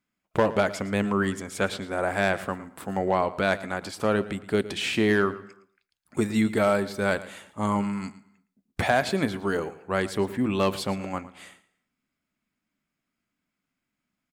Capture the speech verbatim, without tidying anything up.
brought back some memories and sessions that I had from, from a while back. And I just thought it'd be good to share with you guys that um, passion is real, right? So if you love someone,